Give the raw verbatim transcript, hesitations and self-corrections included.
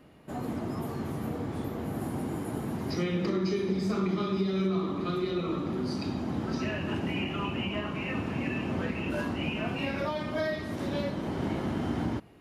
Train approaching, please stand behind the yellow line, behind the yellow line, please. Yeah, the D's on the yellow line, please.